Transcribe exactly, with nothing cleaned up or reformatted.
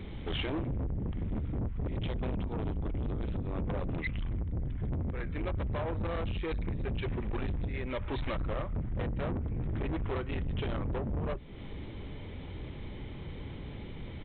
И чакам хората, които да ви се да направят нещо. През зимната пауза шест мисля, че футболисти напуснаха ета, едни поради изтичане на договора.